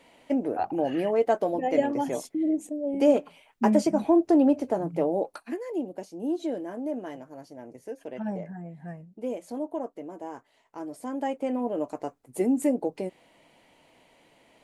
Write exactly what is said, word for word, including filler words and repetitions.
全部もう見終えたと思ってるんですよ。羨ましいですね。で、私がうん本当に見てたのっておかなり昔、二十何年前の話なんです、それっはいて。はいはい。で、その頃ってまだあの三大テノールの方って全然ご健